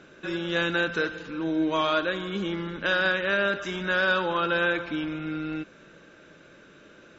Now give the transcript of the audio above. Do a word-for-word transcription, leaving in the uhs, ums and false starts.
مدين تتلو عليهم آياتنا ولكن